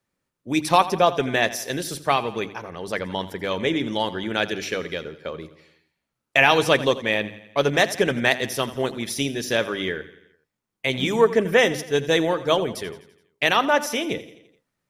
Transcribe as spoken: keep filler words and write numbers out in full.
we talked about the Mets, and this was probably, I don't know, it was like a month ago, maybe even longer. You and I did a show together, Cody. And I was like, look, man, are the Mets going to Met at some point? We've seen this every year. And you were convinced that they weren't going to. And I'm not seeing it.